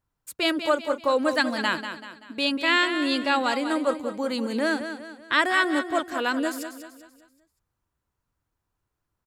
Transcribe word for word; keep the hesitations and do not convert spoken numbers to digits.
Spam कलफोरखौ मोजां मोना। बेंकआ आंनि गावारि नम्बरखौ बोरै मोनो आरो आंनो कल खालामनो